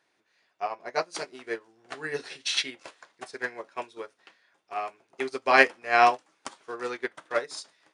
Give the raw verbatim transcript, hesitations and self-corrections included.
Um, I got this on eBay really cheap, considering what comes with. Um, it was a buy it now for a really good price.